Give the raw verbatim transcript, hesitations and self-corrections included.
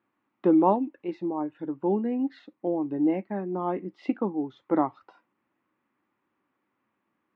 De man is mei ferwûnings oan de nekke nei it sikehûs brocht.